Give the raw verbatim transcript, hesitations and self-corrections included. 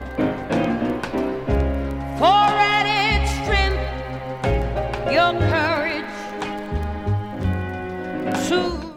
For added strength, your courage to